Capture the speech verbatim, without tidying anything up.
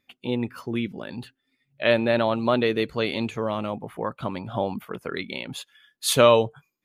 in Cleveland. And then on Monday, they play in Toronto before coming home for three games. So